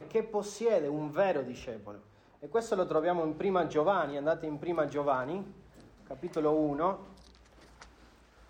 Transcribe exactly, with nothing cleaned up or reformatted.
che possiede un vero discepolo. E questo lo troviamo in Prima Giovanni. Andate in Prima Giovanni, capitolo uno.